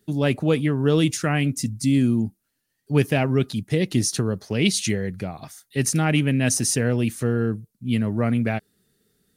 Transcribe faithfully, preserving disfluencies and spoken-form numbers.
like what you're really trying to do with that rookie pick is to replace Jared Goff. It's not even necessarily for, you know, running back